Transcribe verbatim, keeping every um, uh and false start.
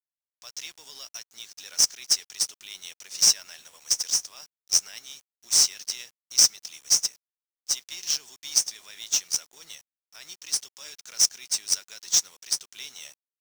потребовала от них для раскрытия преступления профессионального мастерства, знаний, усердия и сметливости. Теперь же в убийстве в овечьем загоне они приступают к раскрытию загадочного преступления,